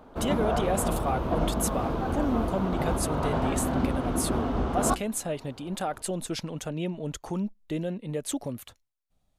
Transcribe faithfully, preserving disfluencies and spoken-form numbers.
Dir gehört die erste Frage, und zwar Kundenkommunikation der nächsten Generation. Was kennzeichnet die Interaktion zwischen Unternehmen und Kundinnen in der Zukunft?